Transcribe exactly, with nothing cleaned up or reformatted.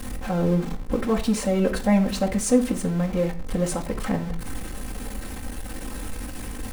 Oh, what what you say looks very much like a sophism, my dear philosophic friend.